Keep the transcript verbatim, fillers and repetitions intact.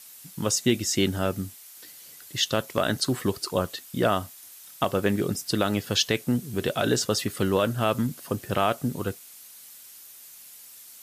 was wir gesehen haben. Die Stadt war ein Zufluchtsort, ja, aber wenn wir uns zu lange verstecken, würde alles, was wir verloren haben, von Piraten oder